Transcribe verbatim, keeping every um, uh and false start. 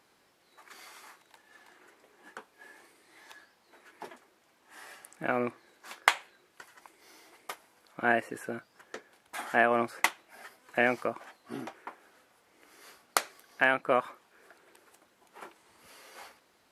Regarde. Ouais, c'est ça. Allez, relance. Allez, encore. Allez, encore.